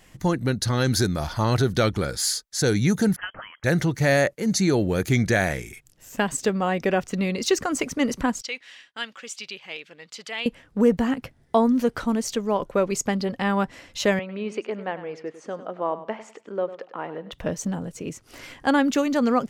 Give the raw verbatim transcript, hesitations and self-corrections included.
Appointment times in the heart of Douglas, so you can fit dental care into your working day. Faster, my good afternoon. It's just gone six minutes past two. I'm Christy DeHaven, and today we're back on the Conister Rock, where we spend an hour sharing music and memories with some of our best loved island personalities. And I'm joined on the rock